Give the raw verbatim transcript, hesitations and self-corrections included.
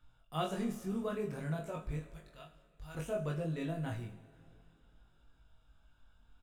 आजही सिरुवानी धरणाचा फेरफटका फारसा बदललेला नाही.